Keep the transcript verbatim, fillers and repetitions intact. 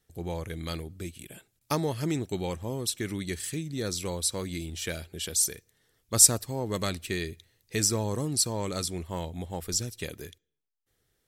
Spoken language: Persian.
غبار منو بگیرن. اما همین غبار هاست که روی خیلی از رازهای این شهر نشسته و صدها و بلکه هزاران سال از اونها محافظت کرده.